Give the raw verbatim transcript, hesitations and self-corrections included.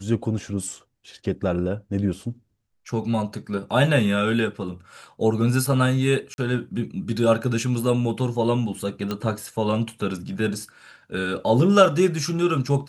Bize konuşuruz şirketlerle. Ne diyorsun? Çok mantıklı. Aynen ya, öyle yapalım. Organize sanayiye şöyle bir, bir arkadaşımızdan motor falan bulsak ya da taksi falan tutarız gideriz. Ee, alırlar diye düşünüyorum. Çok